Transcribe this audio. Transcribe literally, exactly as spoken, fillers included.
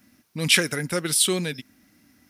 non c'hai trenta persone di